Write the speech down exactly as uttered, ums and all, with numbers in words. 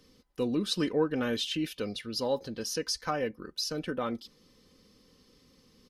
The loosely organized chiefdoms resolved into six kaya groups centered on